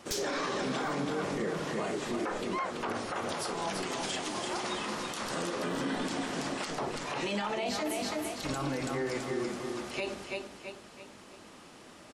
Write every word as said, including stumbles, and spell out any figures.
Any nominations? Nominate Gary. Okay, okay, okay.